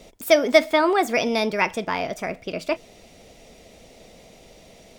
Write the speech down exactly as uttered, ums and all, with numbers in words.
So the film was written and directed by auteur Peter Strickland.